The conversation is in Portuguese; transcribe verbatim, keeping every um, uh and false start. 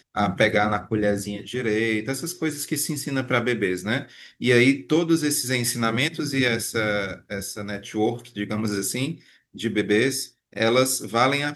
a pegar na colherzinha direita, essas coisas que se ensina para bebês, né? E aí todos esses ensinamentos e essa essa network, digamos assim, de bebês, elas valem a